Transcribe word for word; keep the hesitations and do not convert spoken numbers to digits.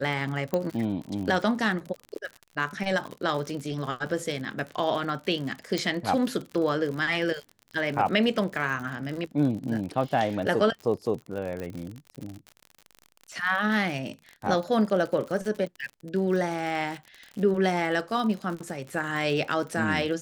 แรงอะไรพวกนี้เราต้องการคนที่แบบรักให้เราเราจริงๆ ร้อยเปอร์เซ็นต์ อ่ะแบบ all or nothing อ่ะคือฉันทุ่มสุดตัวหรือไม่เลยอะไรแบบไม่มีตรงกลางอะค่ะไม่มีอืมอืมเข้าใจเหมือนสุดสุดๆเลยอะไรอย่างนี้ใช่ไหมใช่แล้วคนกรกฎก็จะเป็นแบบดูแลดูแลแล้วก็มีความใส่ใจเอาใจรู้